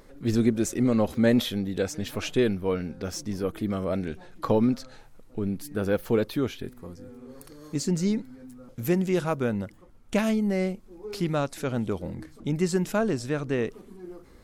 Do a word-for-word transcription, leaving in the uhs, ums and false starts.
Wieso gibt es immer noch Menschen, die das nicht verstehen wollen, dass dieser Klimawandel kommt und dass er vor der Tür steht quasi? Wissen Sie, wenn wir haben keine Klimaveränderung, in diesem Fall es werde